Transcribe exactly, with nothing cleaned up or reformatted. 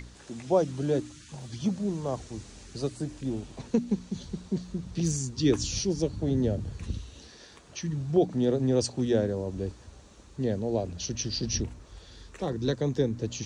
Бать, блядь, въебу нахуй зацепил. Пиздец, что за хуйня? Чуть бок мне не расхуярило, блядь. Не, ну ладно, шучу, шучу. Так, для контента чуть-чуть.